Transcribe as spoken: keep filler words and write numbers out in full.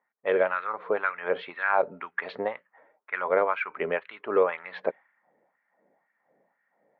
El ganador fue la Universidad Duquesne, que lograba su primer título en esta